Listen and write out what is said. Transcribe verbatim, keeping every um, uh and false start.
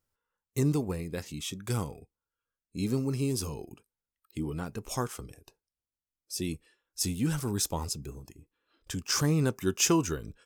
in the way that he should go. Even when he is old, he will not depart from it. See, see, you have a responsibility to train up your children